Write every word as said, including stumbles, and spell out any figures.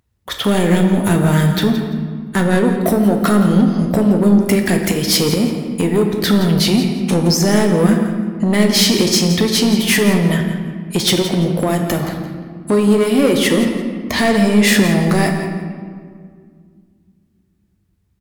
kutwariramu abantu abarikukomokamu nkomu bw'emiteekateekere, eby'obutungi, obuzaarwa narishi ekintu ekindi kyona ekirikumukwataho. Oihireho ekyo tihariho enshonga